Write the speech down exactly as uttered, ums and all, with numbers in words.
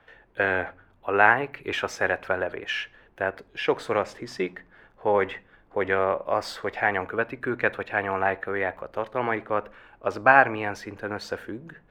a like és a szeretve levés. Tehát sokszor azt hiszik, hogy, hogy a, az, hogy hányan követik őket, vagy hányan lájkolják a tartalmaikat, az bármilyen szinten összefügg